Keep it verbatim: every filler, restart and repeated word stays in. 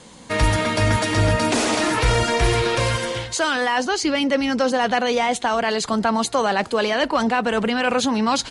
Son las dos y veinte minutos de la tarde, ya a esta hora les contamos toda la actualidad de Cuenca, pero primero resumimos